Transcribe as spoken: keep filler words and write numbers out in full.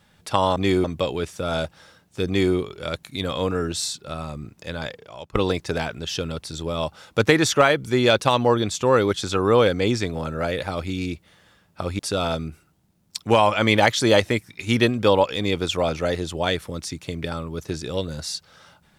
Tom knew, but with uh, the new uh, you know owners, um, and I, I'll put a link to that in the show notes as well. But they described the uh, Tom Morgan story, which is a really amazing one, right? How he, how he's, um, well, I mean, actually, I think he didn't build any of his rods, right? His wife, once he came down with his illness.